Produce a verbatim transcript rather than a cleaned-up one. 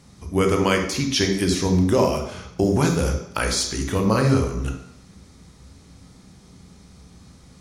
whether my teaching is from God or whether I speak on my own.